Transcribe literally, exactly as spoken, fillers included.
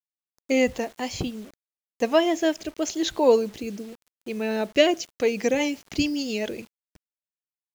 Это, Афина, давай я завтра после школы приду, и мы опять поиграем в примеры.